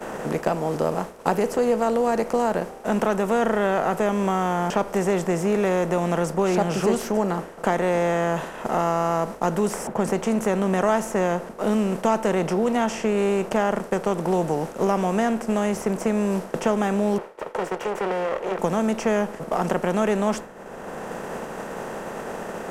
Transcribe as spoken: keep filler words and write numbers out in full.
Republica Moldova. Aveți o evaluare clară? Într-adevăr, avem șaptezeci de zile de un război injust care a adus consecințe numeroase în toată regiunea și chiar pe tot globul. La moment, noi simțim cel mai mult consecințele economice. Antreprenorii noștri